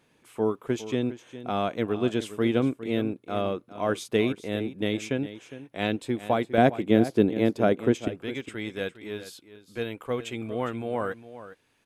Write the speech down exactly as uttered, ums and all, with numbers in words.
for Christian uh, and religious freedom in uh, our state and nation, and to fight back against an anti-Christian bigotry that has been encroaching more and more